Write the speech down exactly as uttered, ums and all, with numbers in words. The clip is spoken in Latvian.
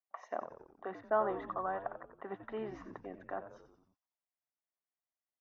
Sev, tu esi pelnījusi ko vairāk, tev ir trīsdesmit viens gads.